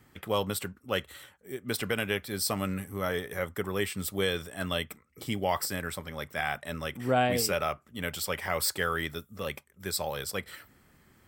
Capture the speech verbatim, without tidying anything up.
well, Mister like Mister Benedict is someone who I have good relations with, and like he walks in or something like that, and like right. we set up, you know, just like how scary the like this all is. Like